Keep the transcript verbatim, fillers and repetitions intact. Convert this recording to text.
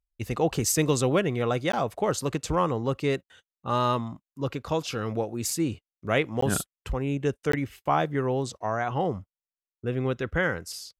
You think, okay, singles are winning. You're like, yeah, of course. Look at Toronto. Look at um, look at culture and what we see, right? Most yeah. twenty to thirty-five year olds are at home living with their parents.